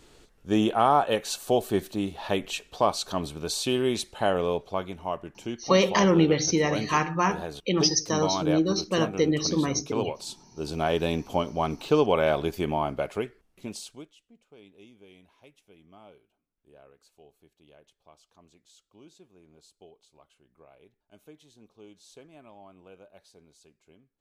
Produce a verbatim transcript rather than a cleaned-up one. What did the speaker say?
The R X four fifty H Plus comes with a series parallel plug-in hybrid two point five. Fue a la Universidad de Harvard en los Estados Unidos para obtener su maestría. There's an eighteen point one kilowatt hour lithium-ion battery. You can switch between E V and H V mode. The R X four fifty H Plus comes exclusively in the sports luxury grade, and features include semi-aniline leather accented seat trim,